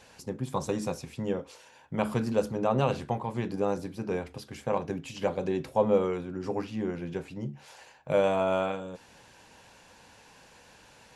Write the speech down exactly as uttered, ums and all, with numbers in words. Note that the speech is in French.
Disney plus, enfin ça y est, ça s'est fini euh, mercredi de la semaine dernière et j'ai pas encore vu les deux derniers épisodes d'ailleurs, je sais pas ce que je fais alors que d'habitude je les regardais les trois euh, le jour J, euh, j'ai déjà fini. Euh,